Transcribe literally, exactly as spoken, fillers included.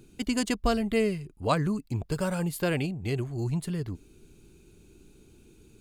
నిజాయితీగా చెప్పాలంటే, వాళ్ళు ఇంతగా రాణిస్తారని నేను ఊహించలేదు.